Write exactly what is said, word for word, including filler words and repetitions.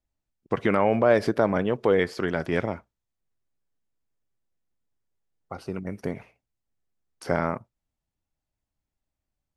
Porque una bomba de ese tamaño puede destruir la Tierra fácilmente. O sea,